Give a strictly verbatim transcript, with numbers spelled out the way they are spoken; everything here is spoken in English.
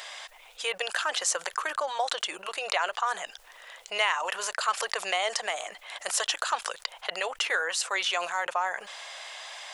He had been conscious of the critical multitude looking down upon him. Now it was a conflict of man to man, and such a conflict had no terrors for his young heart of iron.